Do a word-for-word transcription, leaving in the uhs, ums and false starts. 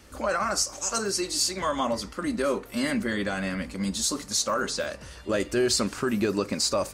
Quite honest, a lot of those Age of Sigmar models are pretty dope and very dynamic. I mean, just look at the starter set. Like, there's some pretty good looking stuff